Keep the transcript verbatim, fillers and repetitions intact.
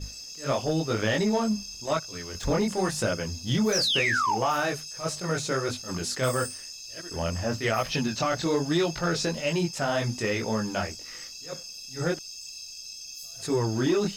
Get a hold of anyone? Luckily, with twenty-four seven U S based live customer service from Discover, everyone has the option to talk to a real person anytime, day or night. Yep, you heard to a real